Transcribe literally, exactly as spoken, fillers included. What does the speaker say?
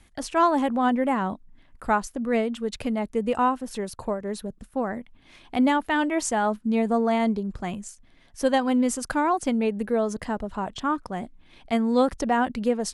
Estralla had wandered out, crossed the bridge which connected the officers' quarters with the fort, and now found herself near the landing place, so that when Missus Carleton made the girls a cup of hot chocolate and looked about to give